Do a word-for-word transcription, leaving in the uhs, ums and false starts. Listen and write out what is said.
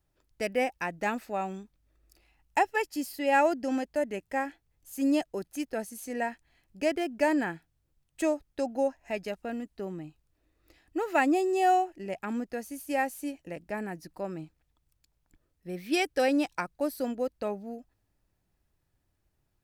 te ɖe Adamfoa ŋu. Eƒe tsi sueawo dometɔ ɖeka si nye Oti tɔsisi la ge ɖe Ghana tso Togo ɣedzeƒe nuto me. Nuvanyinyewo le ametɔsisia si le Ghana dukɔ me. Vevietɔe nye Akosombo tɔʋu.